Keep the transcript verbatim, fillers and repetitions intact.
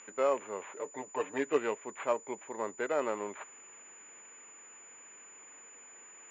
Els, el Club Cosmitos i el Futsal Club Formentera han anunciat